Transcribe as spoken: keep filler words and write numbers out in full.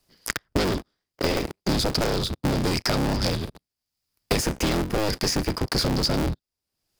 Bueno, eh, nosotros nos dedicamos el, ese tiempo específico que son dos años